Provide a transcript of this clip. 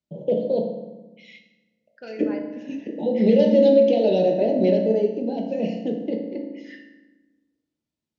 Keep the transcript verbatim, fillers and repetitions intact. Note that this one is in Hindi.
कोई बात नहीं। वो मेरा तेरा में क्या लगा रहता है, मेरा तेरा एक ही बात है।